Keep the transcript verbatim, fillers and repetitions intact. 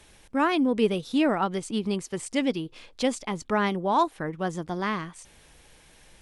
Brian will be the hero of this evening's festivity, just as Brian Walford was of the last.